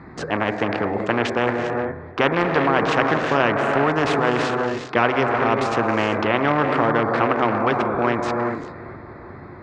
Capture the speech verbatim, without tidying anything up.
and I think it will finish there. Getting into my checkered flag for this race, got to give props to the man Daniel Ricciardo coming home with the points.